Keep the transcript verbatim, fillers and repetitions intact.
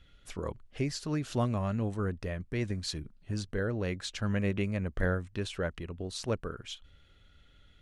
throat, hastily flung on over a damp bathing suit, his bare legs terminating in a pair of disreputable slippers.